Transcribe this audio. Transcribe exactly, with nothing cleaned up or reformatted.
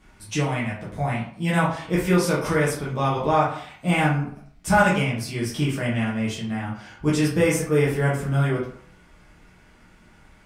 join at the point. You know, it feels so crisp and blah, blah, blah. And a ton of games use keyframe animation now, which is basically, if you're unfamiliar with